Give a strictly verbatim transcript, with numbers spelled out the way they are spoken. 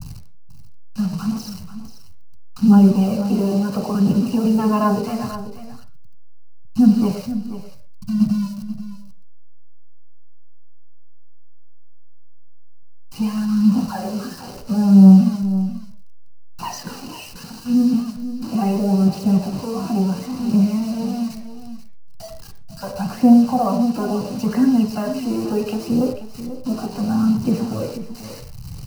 なんかまるでいろいろなところに寄りながらみたいななんていやーわかります。うん確かに、うん、いやいろいろな危険なことはありますよね。学生の頃は本当に時間がいっぱいあってすごいケチよかったなってすごい